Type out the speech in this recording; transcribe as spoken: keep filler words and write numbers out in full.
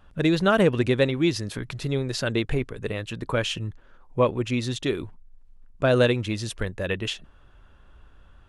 But he was not able to give any reasons for continuing the Sunday paper that answered the question, what would Jesus do, by letting Jesus print that edition.